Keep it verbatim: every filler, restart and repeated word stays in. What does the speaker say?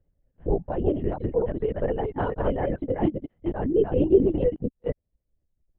பையன் தண்ணி தேங்கி